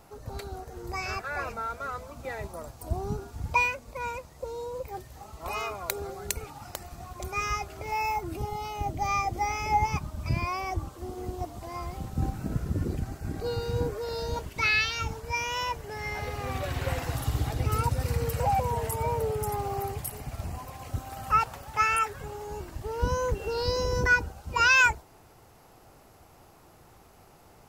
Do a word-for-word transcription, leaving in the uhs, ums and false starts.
मामा हमने क्या है बड़ा